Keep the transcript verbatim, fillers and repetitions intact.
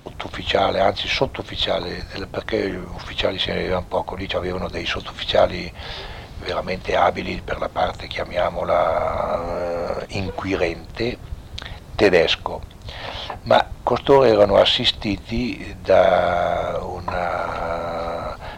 sottufficiale, anzi sottufficiale, perché gli ufficiali se ne avevano poco, lì avevano dei sottufficiali veramente abili per la parte, chiamiamola, inquirente, tedesco, ma costoro erano assistiti da una